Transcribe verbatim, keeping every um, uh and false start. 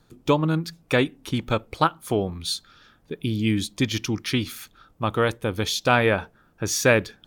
Dominant gatekeeper platforms, the E U's digital chief Margrethe Vestager has said